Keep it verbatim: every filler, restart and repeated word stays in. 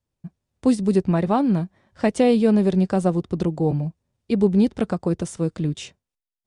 Пусть будет Марь Ванна, хотя ее наверняка зовут по-другому, и бубнит про какой-то свой ключ.